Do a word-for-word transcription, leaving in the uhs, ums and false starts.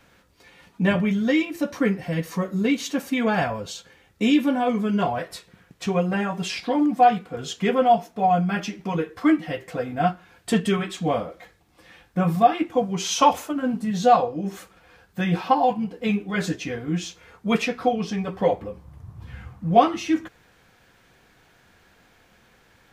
Now we leave the printhead for at least a few hours, even overnight, to allow the strong vapours given off by Magic Bullet printhead cleaner to do its work. The vapour will soften and dissolve the hardened ink residues which are causing the problem. Once you've